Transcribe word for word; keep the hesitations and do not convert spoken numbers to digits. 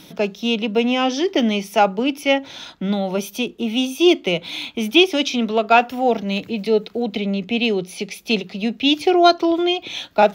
какие-либо неожиданные события, новости и визиты. Здесь очень благотворный идет утренний период секстиль к Юпитеру от Луны,